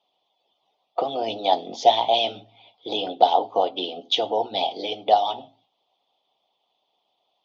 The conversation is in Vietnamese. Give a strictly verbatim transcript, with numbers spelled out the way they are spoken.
Có người nhận ra em, liền bảo gọi điện cho bố mẹ lên đón.